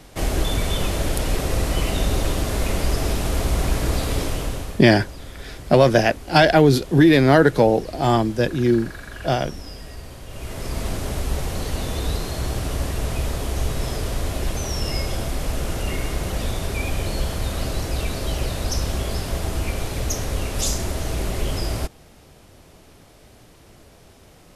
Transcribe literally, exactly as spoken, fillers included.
Yeah, I love that. I, I was reading an article um, that you uh,